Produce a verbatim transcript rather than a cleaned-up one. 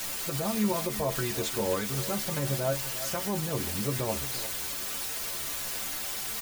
The value of the property destroyed was estimated at several millions of dollars.